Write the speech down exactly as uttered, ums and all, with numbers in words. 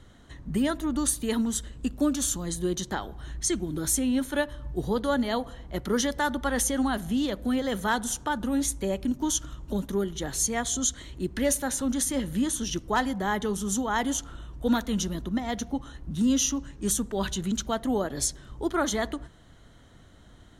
dentro dos termos e condições do edital. Segundo a CEINFRA, o Rodoanel é projetado para ser uma via com elevados padrões técnicos, controle de acessos e prestação de serviços de qualidade aos usuários, como atendimento médico, guincho e suporte vinte e quatro horas. O projeto